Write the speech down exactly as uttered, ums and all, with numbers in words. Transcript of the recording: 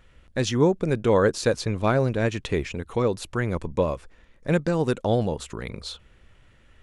As you open the door, it sets in violent agitation a coiled spring up above, and a bell that almost rings.